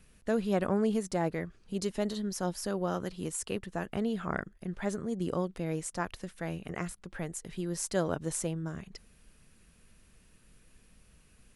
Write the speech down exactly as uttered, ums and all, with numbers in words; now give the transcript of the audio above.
Though he had only his dagger, he defended himself so well that he escaped without any harm, and presently the old fairy stopped the fray and asked the prince if he was still of the same mind.